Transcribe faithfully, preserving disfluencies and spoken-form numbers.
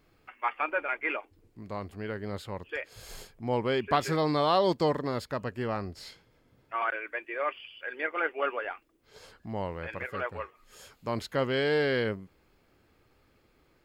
Bastante tranquilo. Doncs mira, quina sort. Sí. Molt bé, i sí, passes sí. el Nadal o tornes cap aquí abans? No, el veintidós, el miércoles vuelvo ja. Molt bé, el perfecte. Doncs que bé...